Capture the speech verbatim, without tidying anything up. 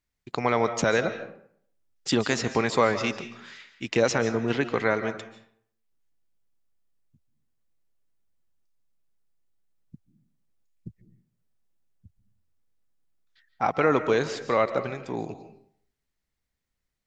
y como la mozzarella, sino que se pone suavecito y queda sabiendo muy rico realmente. Ah, pero lo puedes probar también en tu,